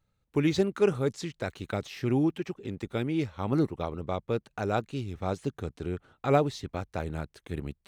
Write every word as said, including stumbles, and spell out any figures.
پُلیٖسن کٔر حٲدثٕچ تحقیقات شروٗع تہٕ چھُکھ اِنتِقٲمی حملہٕ رُکاونہٕ باپتھ علاقہٕ کہِ حِفاظتہٕ خٲطرٕ علاوٕ سِپاہ تعینات کٔرمٕتۍ۔